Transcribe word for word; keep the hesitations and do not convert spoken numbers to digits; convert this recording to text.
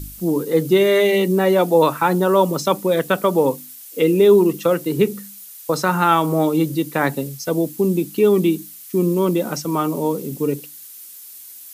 sappo e jeenayaɓo ha nyalawma sappo e tatoɓo e lewru colte hik ko saha mo yejjitake sabu pundi kewndi cunnode asaman o e gurek